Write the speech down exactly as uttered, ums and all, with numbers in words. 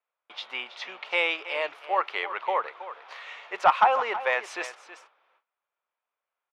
H D, two K, and four K recording. It's a highly advanced system.